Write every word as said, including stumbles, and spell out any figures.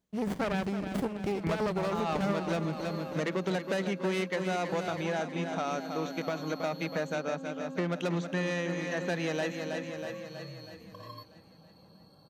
मतलब मतलब मेरे को तो लगता है कि कोई एक ऐसा बहुत अमीर आदमी था तो उसके पास मतलब काफी पैसा था, फिर मतलब उसने ऐसा रियलाइज